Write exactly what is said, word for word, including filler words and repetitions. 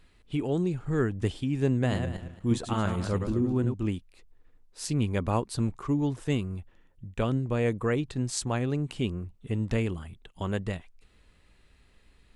he only heard the heathen man, whose eyes are blue and oblique, singing about some cruel thing done by a great and smiling king in daylight on a deck.